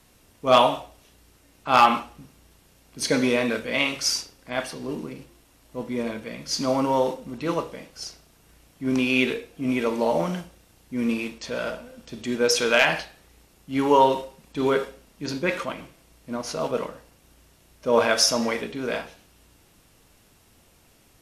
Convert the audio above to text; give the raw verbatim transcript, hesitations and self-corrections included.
Well, um, it's going to be the end of banks. Absolutely, there'll be an end of banks. No one will deal with banks. You need you need a loan. You need to to do this or that. You will do it using Bitcoin in El Salvador. They'll have some way to do that.